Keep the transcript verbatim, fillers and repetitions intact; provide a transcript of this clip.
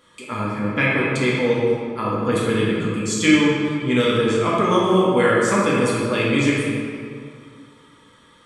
uh, kind of banquet table, uh, the place where they've been cooking stew. You know, there's an upper level where something has been playing music